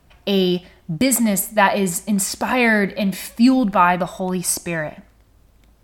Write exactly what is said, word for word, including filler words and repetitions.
a business that is inspired and fueled by the Holy Spirit.